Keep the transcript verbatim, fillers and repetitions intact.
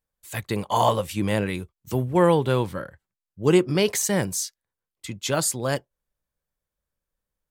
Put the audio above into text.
affecting all of humanity the world over, would it make sense to just let